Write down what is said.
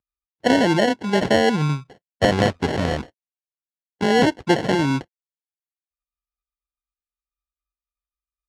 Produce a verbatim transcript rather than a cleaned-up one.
I left the hand. I left the hand. I left the hand.